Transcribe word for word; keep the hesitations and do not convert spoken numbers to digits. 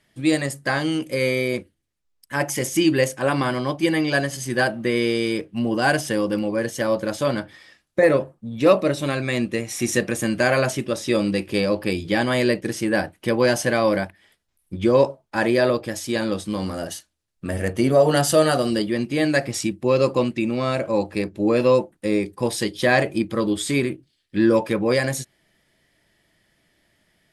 bienes tan eh, accesibles a la mano, no tienen la necesidad de mudarse o de moverse a otra zona. Pero yo personalmente, si se presentara la situación de que, ok, ya no hay electricidad, ¿qué voy a hacer ahora? Yo haría lo que hacían los nómadas. Me retiro a una zona donde yo entienda que si puedo continuar o que puedo eh, cosechar y producir lo que voy a necesitar